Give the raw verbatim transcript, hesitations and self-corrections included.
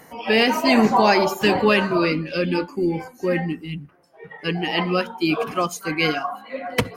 Beth yw gwaith y gwenwyn yn y cwch gwenwyn, yn enwedig dros y gaeaf?